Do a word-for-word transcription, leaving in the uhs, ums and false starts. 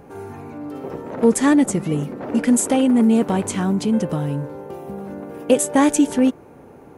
Alternatively, you can stay in the nearby town Jindabyne. It's thirty-three